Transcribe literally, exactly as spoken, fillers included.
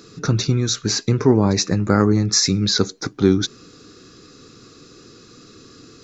It continues with improvised and variant themes of the blues.